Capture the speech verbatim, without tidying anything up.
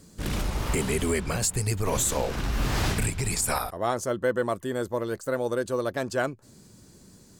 El héroe más tenebroso regresa. Avanza el Pepe Martínez por el extremo derecho de la cancha.